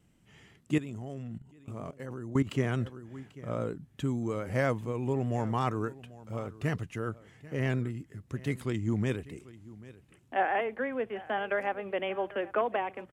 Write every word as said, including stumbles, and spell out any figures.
getting home uh, every weekend uh, to uh, have a little more moderate uh, temperature and particularly humidity. I agree with you, Senator. Having been able to go back and